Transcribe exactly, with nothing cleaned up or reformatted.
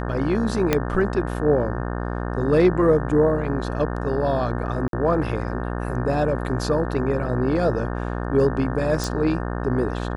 By using a printed form, the labor of drawings up the log on the one hand and that of consulting it on the other will be vastly diminished.